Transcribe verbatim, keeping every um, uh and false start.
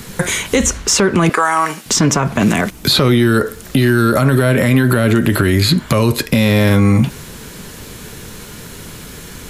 It's certainly grown since I've been there. So your your undergrad and your graduate degrees, both in